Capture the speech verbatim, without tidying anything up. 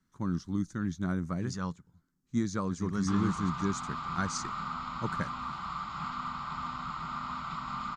Corners Lutheran. He's not invited. He's eligible. He is eligible because he lives in his district. I see. Okay.